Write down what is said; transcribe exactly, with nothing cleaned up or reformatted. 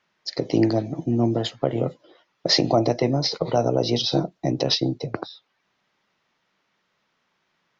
Els que tinguen un nombre superior a cinquanta temes haurà d'elegir-se entre cinc temes.